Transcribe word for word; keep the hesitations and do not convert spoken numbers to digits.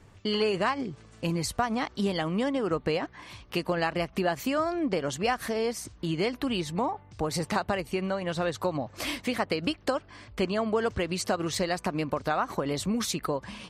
legal en España y en la Unión Europea, que con la reactivación de los viajes y del turismo, pues está apareciendo y no sabes cómo. Fíjate, Víctor tenía un vuelo previsto a Bruselas también por trabajo, él es músico,